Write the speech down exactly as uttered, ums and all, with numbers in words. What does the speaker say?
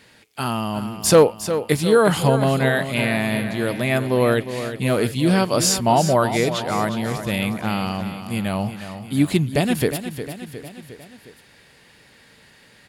Um, so, so if you're a homeowner and you're a landlord, you know, if you have a small mortgage on your thing, um, you know, you can benefit.